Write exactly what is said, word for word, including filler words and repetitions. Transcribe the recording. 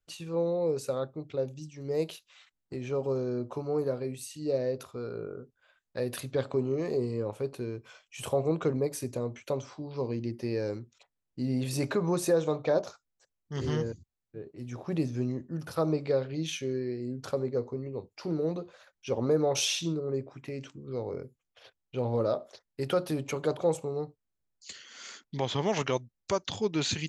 captivant, euh, ça raconte la vie du mec et genre euh, comment il a réussi à être, euh, à être hyper connu. Et en fait, euh, tu te rends compte que le mec, c'était un putain de fou. Genre, il était, euh, il faisait que bosser H vingt-quatre. Et, Mhm. euh, et du coup, il est devenu ultra méga riche euh, et ultra méga connu dans tout le monde. Genre, même en Chine, on l'écoutait et tout. Genre, euh, genre voilà. Et toi, t'es- tu regardes quoi en ce moment? Bon, en ce moment, je regarde pas trop de séries